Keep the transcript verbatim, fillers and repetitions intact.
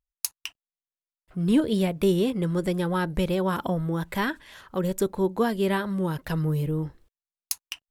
New Year Day nĩ mũthenya wa mbere wa o mwaka ũrĩa tũkũngũagĩra mwaka mwerũ.